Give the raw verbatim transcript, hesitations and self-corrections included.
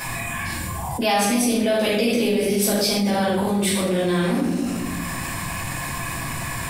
గ్యాస్ని సిమ్లో పెట్టి త్రీ విజిల్స్ వచ్చేంత వరకు ఉంచుకుంటున్నాను.